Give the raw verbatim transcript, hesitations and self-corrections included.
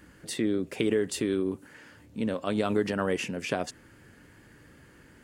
to cater to, you know, a younger generation of chefs.